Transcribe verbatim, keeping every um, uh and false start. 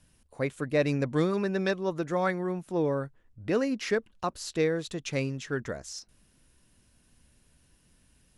Quite forgetting the broom in the middle of the drawing-room floor, Billy tripped upstairs to change her dress.